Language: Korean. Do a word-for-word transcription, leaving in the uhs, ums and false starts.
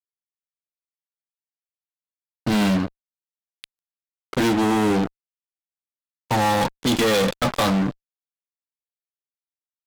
음, 그리고, 어, 이게 약간,